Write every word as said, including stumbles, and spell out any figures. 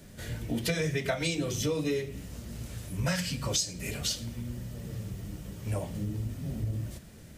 Ustedes de caminos, yo de mágicos senderos. No.